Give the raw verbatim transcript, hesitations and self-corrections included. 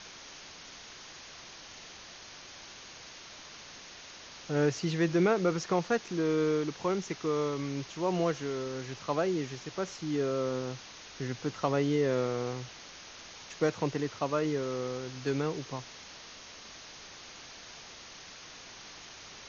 Euh, si je vais demain, bah parce qu'en fait le, le problème c'est que tu vois moi je, je travaille et je sais pas si euh, je peux travailler, euh, je peux être en télétravail euh, demain ou pas.